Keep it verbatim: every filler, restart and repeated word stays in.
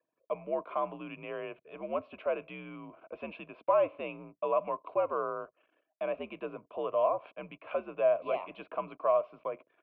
a more convoluted narrative. If it wants to try to do essentially the spy thing a lot more clever, and I think it doesn't pull it off, and because of that, like, yeah. it just comes across as like